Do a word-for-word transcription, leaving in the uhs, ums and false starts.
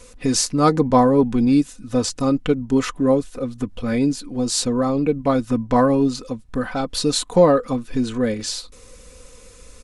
His snug burrow beneath the stunted bush growth of the plains was surrounded by the burrows of perhaps a score of his race.